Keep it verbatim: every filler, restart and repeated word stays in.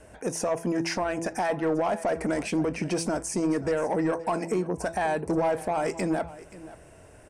itself and you're trying to add your Wi-Fi connection, but you're just not seeing it there, or you're unable to add the Wi-Fi in that